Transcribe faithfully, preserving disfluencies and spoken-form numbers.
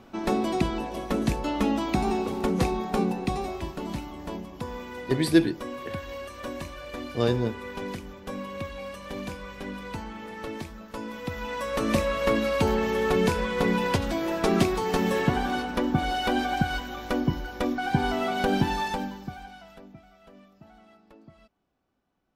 E biz de bir... Aynen.